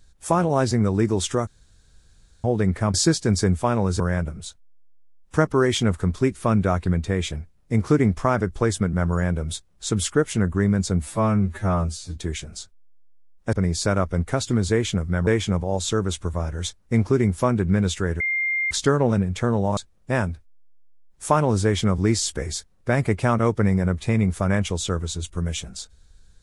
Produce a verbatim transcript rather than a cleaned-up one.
Finalizing the legal structure. Holding consistence in finalizing. Preparation of complete fund documentation, including private placement memorandums, subscription agreements and fund constitutions. Company setup and customization of memorandum of all service providers, including fund administrators, external and internal audits, and finalization of lease space, bank account opening and obtaining financial services permissions.